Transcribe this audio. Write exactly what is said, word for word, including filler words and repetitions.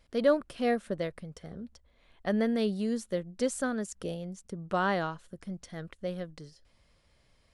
They don't care for their contempt, and then they use their dishonest gains to buy off the contempt they have deserved.